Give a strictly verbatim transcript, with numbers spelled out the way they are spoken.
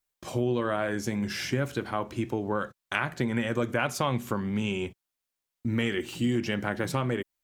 polarizing shift of how people were acting. And it, like that song for me made a huge impact. I saw it made a